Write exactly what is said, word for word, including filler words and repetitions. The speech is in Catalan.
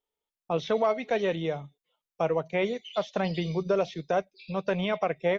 El seu avi callaria, però aquell estrany vingut de la ciutat no tenia per què